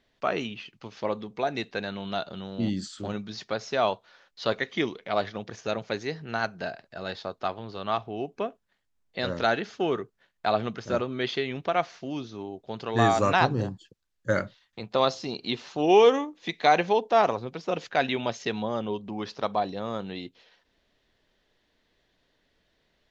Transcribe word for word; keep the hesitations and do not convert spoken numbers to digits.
país, por fora do planeta, né? Num, na- num Isso. ônibus espacial. Só que aquilo, elas não precisaram fazer nada. Elas só estavam usando a roupa, É, entraram e foram. Elas não é, precisaram mexer em um parafuso, controlar nada. exatamente. É, Então, assim, e foram, ficaram e voltaram. Elas não precisaram ficar ali uma semana ou duas trabalhando. E